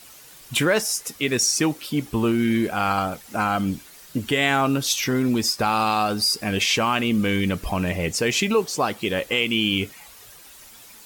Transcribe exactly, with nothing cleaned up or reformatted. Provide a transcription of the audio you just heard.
dressed in a silky blue uh, um, gown strewn with stars and a shiny moon upon her head. So she looks like, you know, any